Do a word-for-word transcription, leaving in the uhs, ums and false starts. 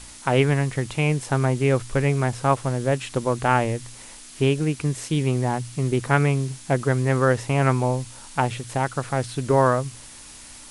I even entertained some idea of putting myself on a vegetable diet, vaguely conceiving that, in becoming a graminivorous animal, I should sacrifice to Dora.